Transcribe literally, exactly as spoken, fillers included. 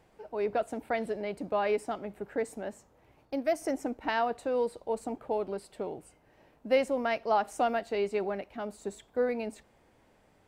or you've got some friends that need to buy you something for Christmas, invest in some power tools or some cordless tools. These will make life so much easier when it comes to screwing in